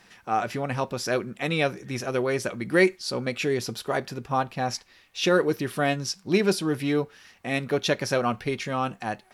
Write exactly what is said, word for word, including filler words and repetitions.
Uh, if you want to help us out in any of these other ways, that would be great. So make sure you subscribe to the podcast, share it with your friends, leave us a review, and go check us out on Patreon at